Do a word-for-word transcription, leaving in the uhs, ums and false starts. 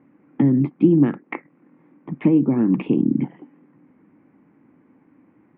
and D Mac, the Playground King.